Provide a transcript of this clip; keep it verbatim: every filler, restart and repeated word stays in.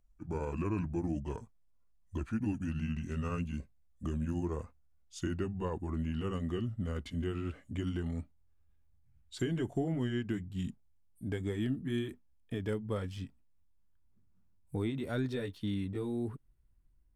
heɓa laral baroga nga fiɗoɓe liri e nange ngam yora, sey dabba ɓorni laral ngal naati nder gelle mum. Sey nde ko moye doggi daga yimɓe e dabbaji, o yiɗi aljaaki dow